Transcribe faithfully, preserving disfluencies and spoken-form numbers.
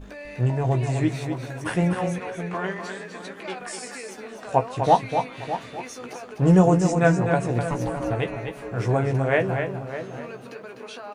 Numéro dix-huit, prénom X. Trois petits points. Numéro dix-neuf, donc là c'est les filles, vous savez. Joyeux Noël.